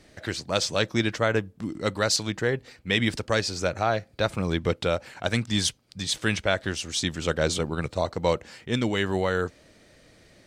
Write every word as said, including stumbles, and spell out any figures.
Packers less likely to try to aggressively trade. Maybe if the price is that high, definitely. But uh, I think these these fringe Packers receivers are guys that we're going to talk about in the waiver wire